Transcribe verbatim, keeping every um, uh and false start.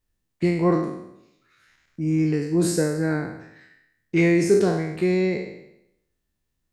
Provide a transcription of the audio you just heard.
bien gordo y les gusta, o sea, y he visto también que